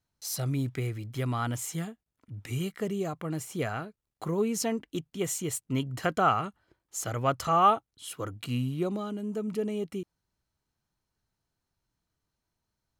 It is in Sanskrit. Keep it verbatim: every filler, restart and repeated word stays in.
समीपे विद्यमानस्य बेकरीआपणस्य क्रोयिसन्ट् इत्यस्य स्निग्धता सर्वथा स्वर्गीयमानन्दं जनयति।